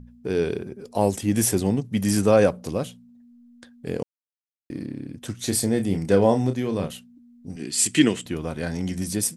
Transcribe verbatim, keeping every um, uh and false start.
E, altı yedi sezonluk bir dizi daha yaptılar. E, e, Türkçesi ne diyeyim? Devam mı diyorlar? E, spin-off diyorlar yani İngilizcesi.